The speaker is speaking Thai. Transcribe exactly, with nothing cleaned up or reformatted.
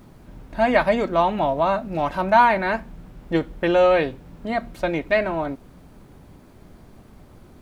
ถ้าอยากให้หยุดร้องหมอว่าหมอทำได้นะหยุดไปเลยเงียบสนิทแน่นอน